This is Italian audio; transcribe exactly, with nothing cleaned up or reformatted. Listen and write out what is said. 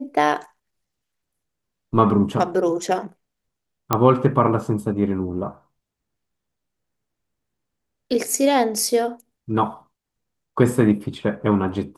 ma ma brucia. brucia. A volte parla senza dire nulla. Il silenzio? No, questo è difficile, è un aggettivo.